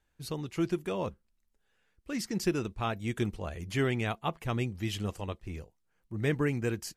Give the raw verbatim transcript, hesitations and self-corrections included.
on the truth of God. Please consider the part you can play during our upcoming Visionathon appeal, remembering that it's